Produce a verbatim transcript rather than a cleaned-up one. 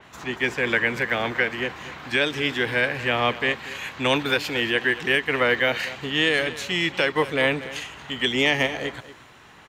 इस तरीके से लगन से काम कर रही है। जल्द ही जो है यहाँ पे नॉन पोजेशन एरिया को क्लियर करवाएगा। ये अच्छी टाइप ऑफ लैंड की गलियाँ हैं। एक